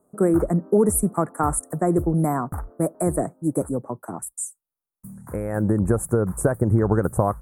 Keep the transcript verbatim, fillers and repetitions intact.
Agreed, an Odyssey podcast available now, wherever you get your podcasts. And in just a second here, we're going to talk